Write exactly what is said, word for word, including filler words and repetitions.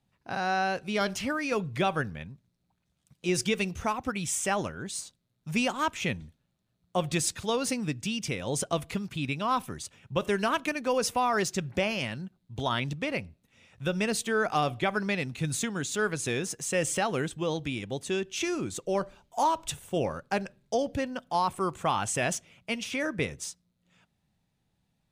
Uh, the Ontario government is giving property sellers the option of disclosing the details of competing offers, but they're not going to go as far as to ban blind bidding. The Minister of Government and Consumer Services says sellers will be able to choose or opt for an open offer process and share bids.